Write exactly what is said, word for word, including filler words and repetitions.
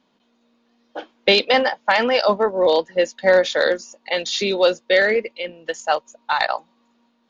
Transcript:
Bateman finally overruled his parishioners and she was buried in the south aisle.